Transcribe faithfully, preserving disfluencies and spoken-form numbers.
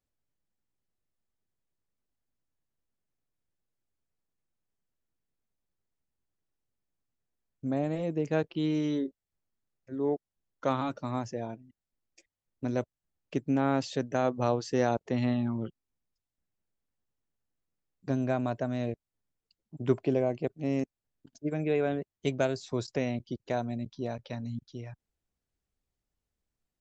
मैंने देखा कि लोग कहाँ कहाँ से आ रहे हैं, मतलब कितना श्रद्धा भाव से आते हैं और गंगा माता में डुबकी लगा के अपने जीवन के बारे में एक बार सोचते हैं कि क्या मैंने किया क्या नहीं किया।